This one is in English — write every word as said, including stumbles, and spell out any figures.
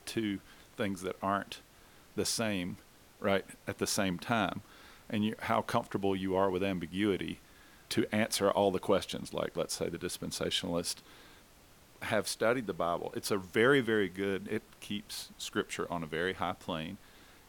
two things that aren't the same, right, at the same time, and you, how comfortable you are with ambiguity to answer all the questions. Like, let's say the dispensationalists have studied the Bible. It's a very, very good, it keeps Scripture on a very high plane.